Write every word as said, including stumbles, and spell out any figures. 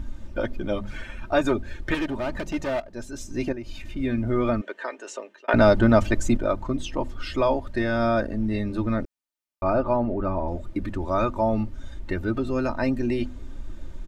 Ja, genau. Also Periduralkatheter, das ist sicherlich vielen Hörern bekannt, das ist so ein kleiner, dünner, flexibler Kunststoffschlauch, der in den sogenannten Epiduralraum oder auch Epiduralraum der Wirbelsäule eingelegt